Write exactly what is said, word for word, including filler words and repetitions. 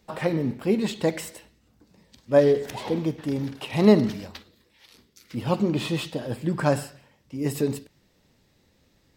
Keinen Predigtext, weil ich denke, den kennen wir. Die Hirtengeschichte aus Lukas, die ist uns